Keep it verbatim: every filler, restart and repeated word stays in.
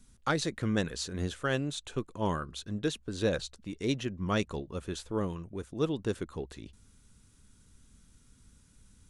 Isaac Comnenus and his friends took arms and dispossessed the aged Michael of his throne with little difficulty.